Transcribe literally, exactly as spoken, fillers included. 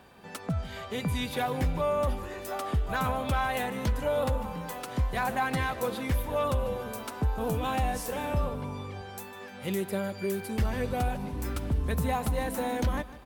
In teacher umbo, now my eritro, Yadania Koshifo, oh my Israel. Anytime I pray to my God, but yes, yes, my